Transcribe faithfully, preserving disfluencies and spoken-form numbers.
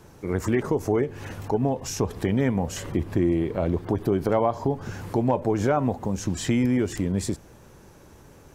reflejo fue cómo sostenemos este, a los puestos de trabajo, cómo apoyamos con subsidios y en ese